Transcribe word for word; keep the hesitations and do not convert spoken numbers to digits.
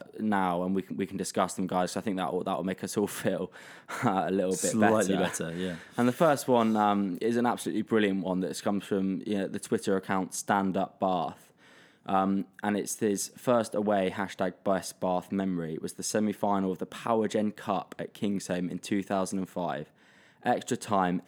now, and we can we can discuss them, guys. So I think that will that will make us all feel uh, a little bit slightly better. better, yeah. And the first one um, is an absolutely brilliant one that comes from you know, the Twitter account Stand Up Bath, um, and it's his first away hashtag best Bath memory. It was the semi final of the Power Gen Cup at Kingsholm in two thousand five. Extra time,